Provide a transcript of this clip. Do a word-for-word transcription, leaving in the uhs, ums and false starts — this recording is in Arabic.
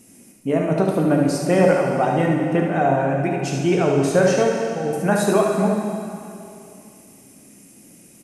يا اما تدخل ماجستير او بعدين تبقى بي اتش دي او ريسيرشر، وفي نفس الوقت ممكن